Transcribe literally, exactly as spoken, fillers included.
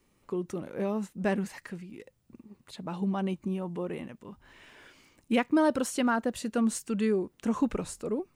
kultu, jo, beru takový třeba humanitní obory, nebo jakmile prostě máte při tom studiu trochu prostoru,